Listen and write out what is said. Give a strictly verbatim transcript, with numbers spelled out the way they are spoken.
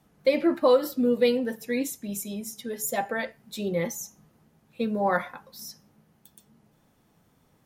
They proposed moving the three species to a separate genus, "Haemorhaus".